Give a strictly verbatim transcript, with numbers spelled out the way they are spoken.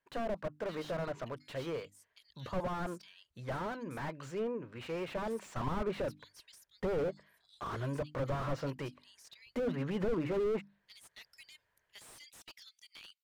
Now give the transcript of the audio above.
समाचारपत्रवितरणसमुच्चये भवान् यान् मैगजीन् विशेषान् समाविशत् ते आनन्दप्रदाः सन्ति। ते विविधविषये